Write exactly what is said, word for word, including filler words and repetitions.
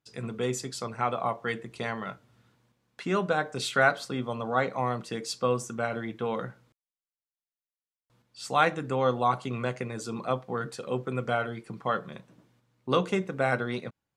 in the basics on how to operate the camera. Peel back the strap sleeve on the right arm to expose the battery door. Slide the door locking mechanism upward to open the battery compartment. Locate the battery and